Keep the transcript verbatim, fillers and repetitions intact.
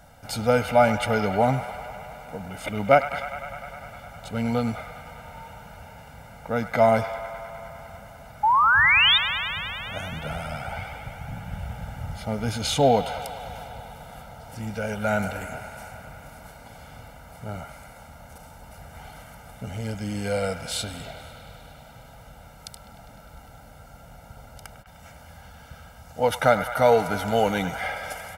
Today Flying Trader one probably flew back to England. Great guy. And uh, so this is Sword, D-Day landing. Yeah. You can hear the, uh, the sea. It was kind of cold this morning.